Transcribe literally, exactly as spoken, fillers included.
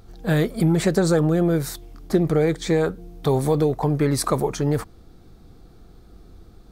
I my się też zajmujemy w tym projekcie tą wodą kąpieliskową, czyli nie